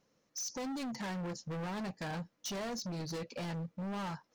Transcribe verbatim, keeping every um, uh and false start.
Spending time with Veronica, jazz music, and moi.